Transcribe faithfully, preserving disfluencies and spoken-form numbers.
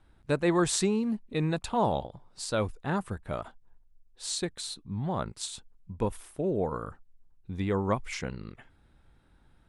that they were seen in Natal, South Africa, six months before the eruption.